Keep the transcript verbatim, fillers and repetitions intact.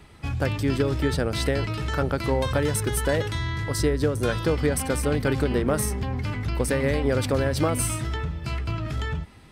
卓球上級者の視点、感覚を分かりやすく伝え、教え上手な人を増やす活動に取り組んでいます。ご声援よろしくお願いします。